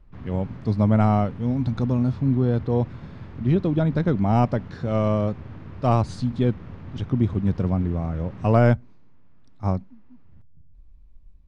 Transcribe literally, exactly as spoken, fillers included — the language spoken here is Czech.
Jo, to znamená, jo, ten kabel nefunguje, to, když je to udělané tak, jak má, tak uh, ta síť je, řekl bych, hodně trvanlivá, jo, ale a